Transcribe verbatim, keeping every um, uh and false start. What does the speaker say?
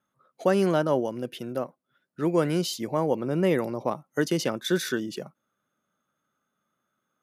欢迎来到我们的频道。如果您喜欢我们的内容的话，而且想支持一下，